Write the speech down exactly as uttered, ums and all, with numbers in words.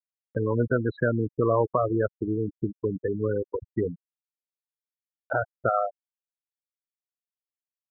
El momento en que se anunció la OPA había subido un cincuenta y nueve por ciento. Hasta